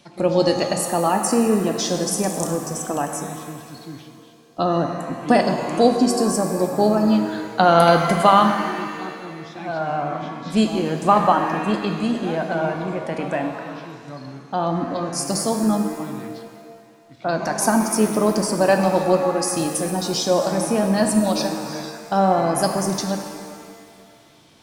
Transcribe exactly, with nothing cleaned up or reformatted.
проводити ескалацію, якщо Росія проводить ескалацію. Повністю заблоковані два, два банки, ві і бі і Military Bank. Стосовно так, санкцій проти суверенного боргу Росії, це значить, що Росія не зможе запозичувати